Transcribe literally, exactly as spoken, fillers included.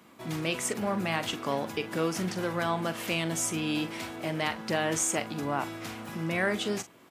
makes it more magical. It goes into the realm of fantasy, and that does set you up. Marriages